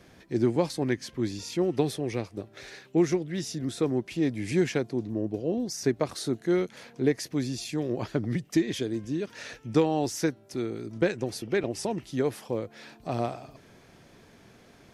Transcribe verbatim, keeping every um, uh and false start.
et de voir son exposition dans son jardin. Aujourd'hui, si nous sommes au pied du vieux château de Montbron, c'est parce que l'exposition a muté, j'allais dire, dans, cette, dans ce bel ensemble qui offre à